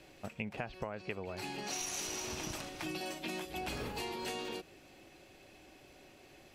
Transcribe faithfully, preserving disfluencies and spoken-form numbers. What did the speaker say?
in cash prize giveaway.